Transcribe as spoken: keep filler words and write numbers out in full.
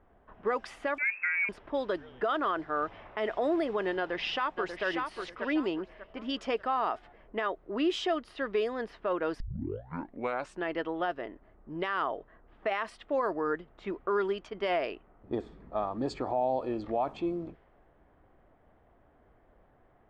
broke several times, pulled a gun on her, and only when another shopper another started shopper screaming did he take off. Now, we showed surveillance photos last night at eleven. Now, fast forward to early today. If uh, Mister Hall is watching,